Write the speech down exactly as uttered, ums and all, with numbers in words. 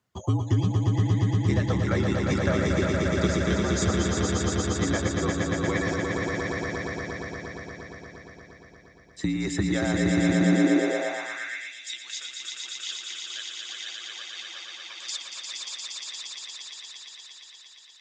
Sí, ese ya.